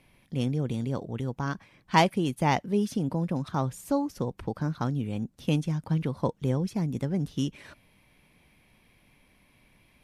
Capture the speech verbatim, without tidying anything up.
零六零六五六八，还可以在微信公众号搜索普康好女人，添加关注后留下你的问题。